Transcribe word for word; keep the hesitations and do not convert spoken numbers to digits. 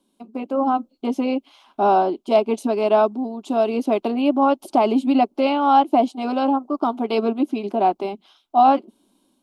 पे तो हम जैसे जैकेट्स वगैरह, बूट्स और ये स्वेटर, ये बहुत स्टाइलिश भी लगते हैं और फैशनेबल, और हमको कंफर्टेबल भी फील कराते हैं। और